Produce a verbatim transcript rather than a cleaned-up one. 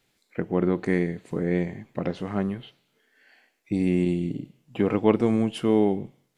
Recuerdo que fue para esos años y yo recuerdo mucho